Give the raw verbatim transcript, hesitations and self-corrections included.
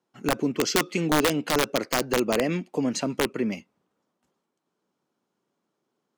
La puntuació obtinguda en cada apartat del barem començant pel primer.